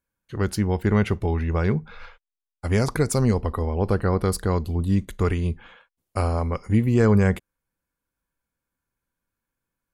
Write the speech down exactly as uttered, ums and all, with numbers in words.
veci vo firme, čo používajú. A viackrát sa mi opakovalo taká otázka od ľudí, ktorí um, vyvíjajú nejaké